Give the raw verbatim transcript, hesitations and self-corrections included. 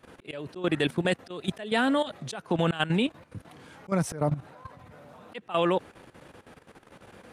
e autori del fumetto italiano, Giacomo Nanni. Buonasera. E Paolo